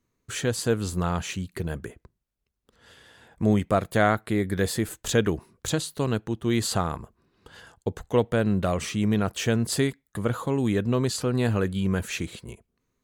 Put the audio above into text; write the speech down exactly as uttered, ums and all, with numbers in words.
Vše se vznáší k nebi. Můj parťák je kdesi vpředu, přesto neputuji sám. Obklopen dalšími nadšenci, k vrcholu jednomyslně hledíme všichni.